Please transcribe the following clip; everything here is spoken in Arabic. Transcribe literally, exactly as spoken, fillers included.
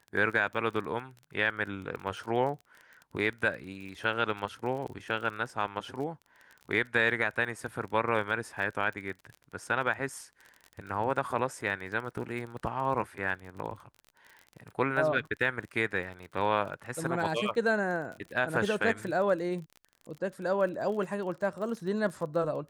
ويرجع بلده الأم يعمل مشروعه، ويبدأ يشغل المشروع ويشغل ناس على المشروع، ويبدأ يرجع تاني يسافر برا ويمارس حياته عادي جدا. بس أنا بحس إن هو ده خلاص، يعني زي ما تقول ايه، متعارف، يعني اللي هو خلاص، يعني كل الناس بقت اه بتعمل كده، يعني اللي هو تحس طب إن ما انا عشان الموضوع كده انا انا اتقفش، كده قلت لك في فاهمني؟ الاول ايه، قلت لك في الاول اول حاجه قلتها خالص ودي اللي انا بفضلها، قلت